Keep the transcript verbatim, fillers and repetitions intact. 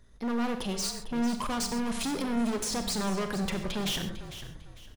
In the latter case, we will cross only a few intermediate steps in our work of interpretation.